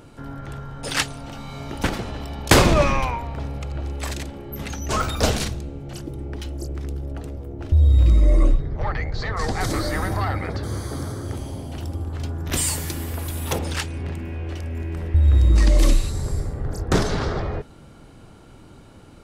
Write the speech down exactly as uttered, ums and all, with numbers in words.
Warning, zero atmosphere environment.